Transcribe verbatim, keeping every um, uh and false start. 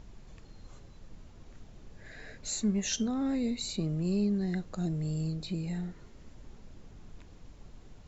смешная семейная комедия